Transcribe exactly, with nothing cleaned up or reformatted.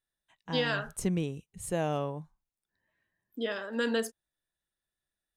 um, yeah. to me. So yeah, and then this